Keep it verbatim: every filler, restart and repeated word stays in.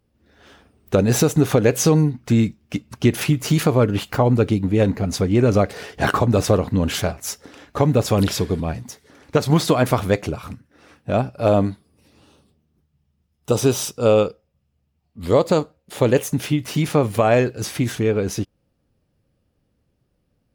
dann ist das eine Verletzung, die geht viel tiefer, weil du dich kaum dagegen wehren kannst, weil jeder sagt, ja komm, das war doch nur ein Scherz. Komm, das war nicht so gemeint. Das musst du einfach weglachen. Ja, ähm, das ist, äh, Wörter verletzen viel tiefer, weil es viel schwerer ist, sich